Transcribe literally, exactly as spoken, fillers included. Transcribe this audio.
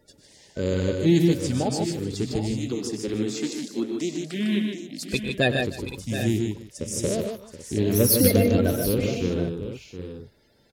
Euh, et effectivement, c'est ce monsieur qui a dit, donc c'était le monsieur qui, au début du spectacle, courtisait sa sœur, et la soulevait dans la poche.